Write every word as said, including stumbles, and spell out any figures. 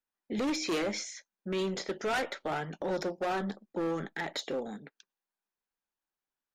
Lucius means the bright one or the one born at dawn.